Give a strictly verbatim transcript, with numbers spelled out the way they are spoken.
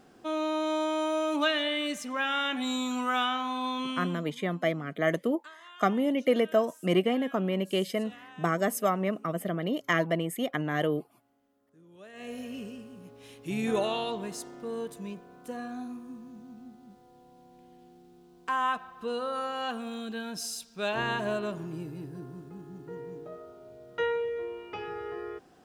అన్న విషయంపై మాట్లాడుతూ కమ్యూనిటీలతో మెరుగైన కమ్యూనికేషన్, భాగస్వామ్యం అవసరమని ఆల్బనీసీ అన్నారు. I put a spell on you.